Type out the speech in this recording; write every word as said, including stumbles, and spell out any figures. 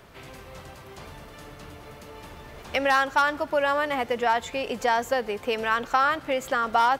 इमरान खान को पुरअमन एहतजाज की इजाज़त दी थी। इमरान खान फिर इस्लामाबाद